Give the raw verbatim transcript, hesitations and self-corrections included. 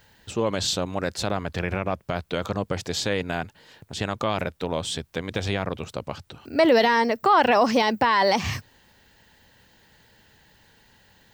Suomessa monet sadan metrin radat päättyy aika nopeasti seinään. No siinä on kaarre tulos sitten. Miten se jarrutus tapahtuu? Me lyödään kaarreohjain päälle.